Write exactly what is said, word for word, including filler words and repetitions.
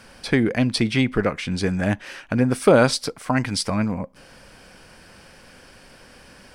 two M T G productions in there. And in the first, Frankenstein... What,